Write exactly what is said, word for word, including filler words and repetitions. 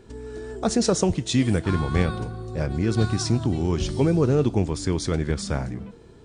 A sensação que tive naquele momento é a mesma que sinto hoje, comemorando com você o seu aniversário.